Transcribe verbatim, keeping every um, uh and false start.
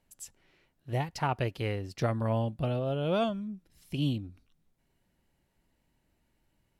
That topic is, drumroll, theme.